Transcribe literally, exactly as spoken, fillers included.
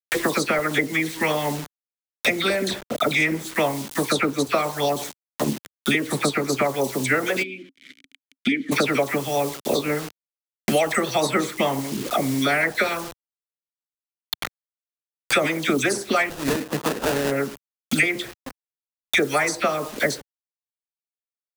Professor Simon Digby from England, again from Professor Gustav Ross, from, late Professor Gustav Ross from Germany, late Professor Doctor Hauser, Walter Hauser from America. Coming to this slide, uh, late advised staff